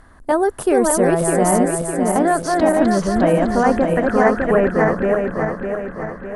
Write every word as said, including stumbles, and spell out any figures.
Now look here, sir, I said. I don't start from this way until I get the correct way back.